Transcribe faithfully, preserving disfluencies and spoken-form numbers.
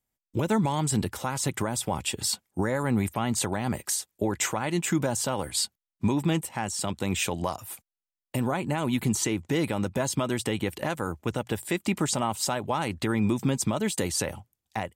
Whether mom's into classic dress watches, rare and refined ceramics, or tried and true bestsellers, Movement has something she'll love. And right now you can save big on the best Mother's Day gift ever with up to fifty percent off site-wide during Movement's Mother's Day sale at